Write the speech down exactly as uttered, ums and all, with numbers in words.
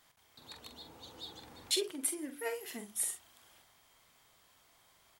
She can see the ravens.